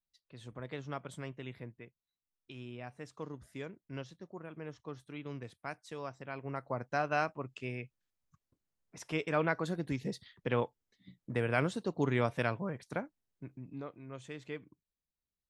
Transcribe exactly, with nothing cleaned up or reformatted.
que se supone que eres una persona inteligente y haces corrupción, ¿no se te ocurre al menos construir un despacho, hacer alguna coartada? Porque es que era una cosa que tú dices, pero ¿de verdad no se te ocurrió hacer algo extra? No, no sé, es que